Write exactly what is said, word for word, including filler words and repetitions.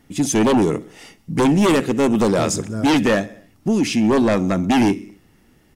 için söylemiyorum. Belli yere kadar bu da lazım. Evet, bir de bu işin yollarından biri